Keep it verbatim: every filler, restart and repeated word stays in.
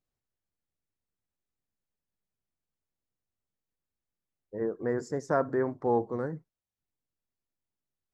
Meio, meio sem saber um pouco, né?